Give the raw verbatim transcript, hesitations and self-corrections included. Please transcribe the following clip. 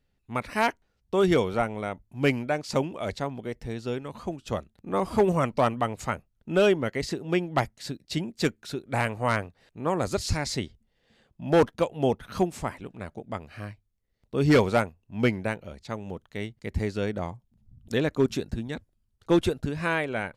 Mặt khác, tôi hiểu rằng là mình đang sống ở trong một cái thế giới nó không chuẩn, nó không hoàn toàn bằng phẳng, nơi mà cái sự minh bạch, sự chính trực, sự đàng hoàng nó là rất xa xỉ. Một cộng một không phải lúc nào cũng bằng hai. Tôi hiểu rằng mình đang ở trong một cái, cái thế giới đó. Đấy là câu chuyện thứ nhất. Câu chuyện thứ hai là